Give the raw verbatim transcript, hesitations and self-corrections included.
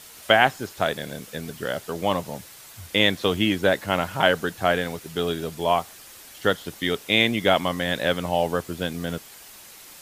fastest tight end in, in the draft, or one of them. And so he's that kind of hybrid tight end with the ability to block, stretch the field. And you got my man Evan Hall representing Minnesota.